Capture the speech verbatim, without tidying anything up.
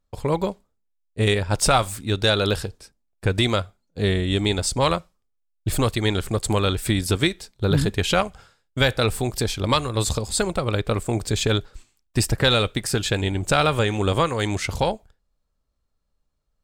בתוך לוגו. הצו יודע ללכת קדימה, ימינה, שמאלה, לפנות ימין, לפנות שמאלה לפי זווית, ללכת ישר, והייתה לו פונקציה של אמרנו, אני לא זוכר איך עושים אותה, אבל הייתה לו פונקציה של תסתכל על הפיקסל שאני נמצא עליו, האם הוא לבן או האם הוא שחור.